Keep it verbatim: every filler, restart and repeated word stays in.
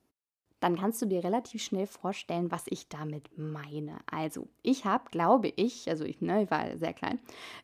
dann kannst du dir relativ schnell vorstellen, was ich damit meine. Also, ich habe, glaube ich, also ich, ne, ich war sehr klein,